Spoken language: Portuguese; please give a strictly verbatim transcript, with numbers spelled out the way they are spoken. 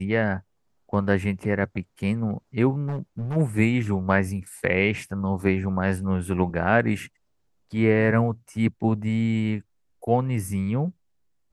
fazia quando a gente era pequeno, eu não, não vejo mais em festa, não vejo mais nos lugares que eram o tipo de conezinho